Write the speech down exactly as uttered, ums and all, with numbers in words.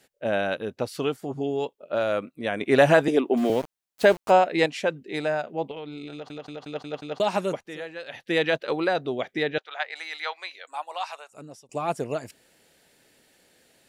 تصرفه يعني إلى هذه الأمور سيبقى ينشد إلى وضع احتياجات أولاده واحتياجاته العائلية اليومية، مع ملاحظة أن استطلاعات الرأي